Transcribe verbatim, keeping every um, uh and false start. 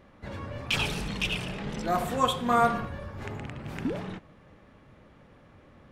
La Frost, man.